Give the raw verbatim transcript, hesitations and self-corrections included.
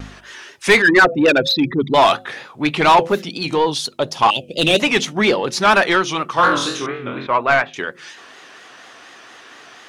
Figuring out the N F C, good luck. We can all put the Eagles atop, and I think it's real. It's not an Arizona Cardinals situation that we saw last year.